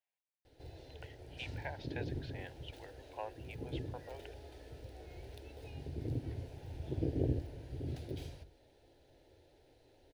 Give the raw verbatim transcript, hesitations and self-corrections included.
He passed his exams, whereupon he was promoted.